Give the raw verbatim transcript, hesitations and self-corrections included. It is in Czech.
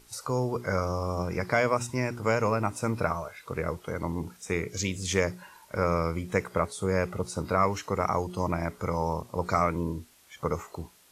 Uh, jaká je vlastně tvoje role na centrále Škody Auto? Jenom chci říct, že uh, Vítek pracuje pro centrálu Škoda Auto, ne pro lokální Škodovku.